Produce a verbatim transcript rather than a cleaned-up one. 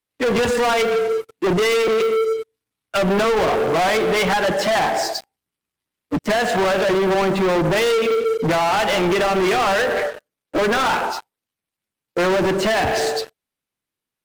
You know, just like the day of Noah, right? They had a test. The test was, are you going to obey God and get on the ark or not? There was a test.